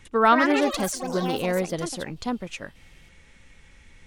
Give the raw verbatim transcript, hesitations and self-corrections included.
Barometers are tested when the air is at a certain temperature.